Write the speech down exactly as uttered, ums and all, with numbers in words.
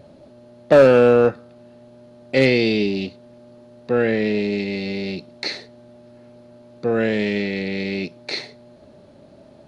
er, a, break, break.